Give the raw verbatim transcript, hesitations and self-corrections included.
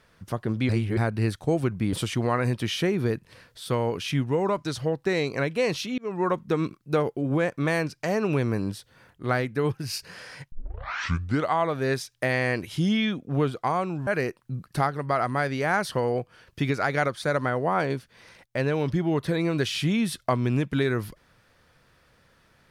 fucking beard. He had his COVID beard, so she wanted him to shave it. So she wrote up this whole thing, and again, she even wrote up the the man's and women's. Like there was, she did all of this, and he was on Reddit talking about, "Am I the asshole?" Because I got upset at my wife, and then when people were telling him that she's a manipulative